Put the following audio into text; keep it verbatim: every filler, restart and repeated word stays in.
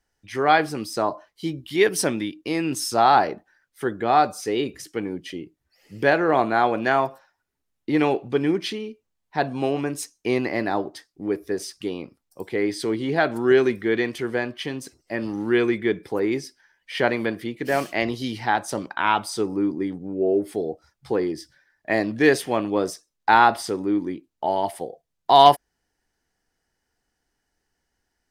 drives himself. He gives him the inside. For God's sakes, Bonucci. Better on that one. Now, you know, Bonucci had moments in and out with this game. Okay, so he had really good interventions and really good plays shutting Benfica down, and he had some absolutely woeful plays. And this one was absolutely awful. Awful.